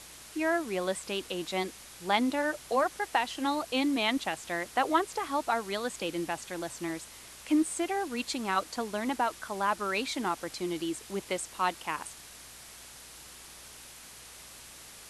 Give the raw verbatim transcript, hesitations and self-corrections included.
If you're a real estate agent, lender, or professional in Manchester that wants to help our real estate investor listeners, consider reaching out to learn about collaboration opportunities with this podcast.